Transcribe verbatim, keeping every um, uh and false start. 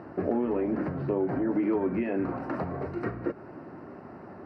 oiling, so here we go again.